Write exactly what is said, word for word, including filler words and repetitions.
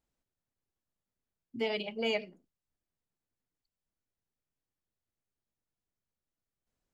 Deberías leerlo.